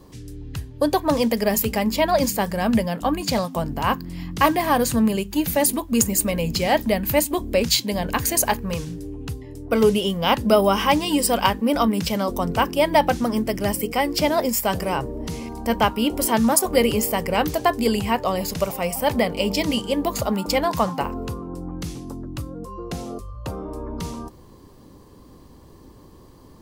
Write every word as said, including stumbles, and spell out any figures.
Untuk mengintegrasikan channel Instagram dengan omnichannel kontak, Anda harus memiliki Facebook Business Manager dan Facebook Page dengan akses admin. Perlu diingat bahwa hanya user admin omnichannel kontak yang dapat mengintegrasikan channel Instagram. Tetapi pesan masuk dari Instagram tetap dilihat oleh supervisor dan agent di inbox omnichannel kontak.